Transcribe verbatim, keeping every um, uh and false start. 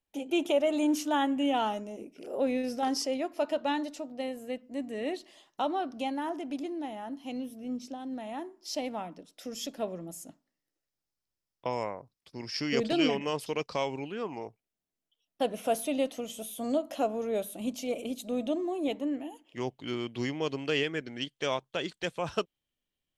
Bir, bir kere linçlendi yani. O yüzden şey yok fakat bence çok lezzetlidir. Ama genelde bilinmeyen, henüz linçlenmeyen şey vardır. Turşu kavurması. Aa, turşu Duydun yapılıyor mu? ondan sonra kavruluyor mu? Tabii fasulye turşusunu kavuruyorsun. Hiç ye- hiç duydun mu? Yedin mi? Yok, e, duymadım da yemedim de ilk de hatta ilk defa